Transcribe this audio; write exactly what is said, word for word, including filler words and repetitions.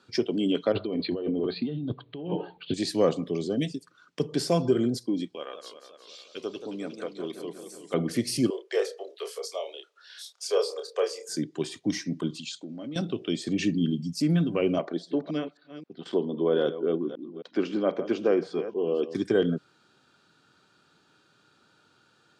учетом мнения каждого антивоенного россиянина, кто, что здесь важно тоже заметить, подписал Берлинскую декларацию. Это документ, который как бы фиксирует пять пунктов основных, связанных с позицией по текущему политическому моменту, то есть режим нелегитимен, война преступна, условно говоря, подтверждена, подтверждается территориальная